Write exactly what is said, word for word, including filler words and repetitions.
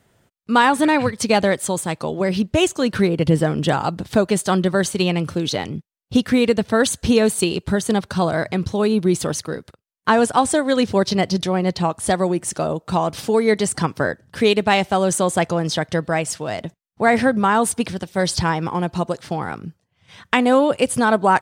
Miles and I worked together at SoulCycle, where he basically created his own job focused on diversity and inclusion. He created the first P O C, Person of Color, employee resource group. I was also really fortunate to join a talk several weeks ago called For Your Discomfort, created by a fellow SoulCycle instructor, Bryce Wood, where I heard Miles speak for the first time on a public forum. I know it's not a black